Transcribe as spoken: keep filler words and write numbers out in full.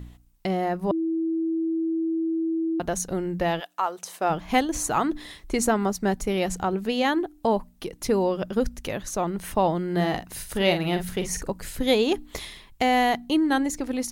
eh, vårdas under Allt för hälsan tillsammans med Therese Alvén och Tor Rutgersson från eh, föreningen Frisk och Fri. Eh, innan ni ska få lyssna